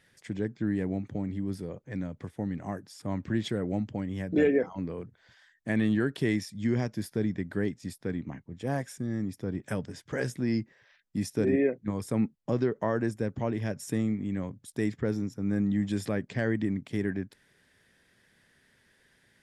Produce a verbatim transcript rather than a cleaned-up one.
trajectory, at one point he was a, in a performing arts. So I'm pretty sure at one point he had that yeah, yeah. download. And in your case, you had to study the greats. You studied Michael Jackson, you studied Elvis Presley, you studied, yeah. you know, some other artists that probably had same, you know, stage presence. And then you just like carried it and catered it.